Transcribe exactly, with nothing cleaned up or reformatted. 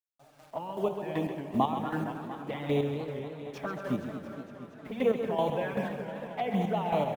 all within modern-day Turkey. Peter called them exiles.